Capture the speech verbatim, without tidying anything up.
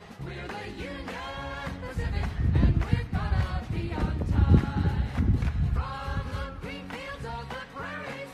We're the Union Pacific, and we're gonna be on time. From the green fields of the prairies